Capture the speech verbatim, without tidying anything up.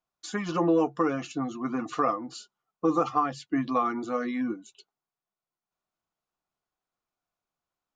seasonal operations within France, other high-speed lines are used.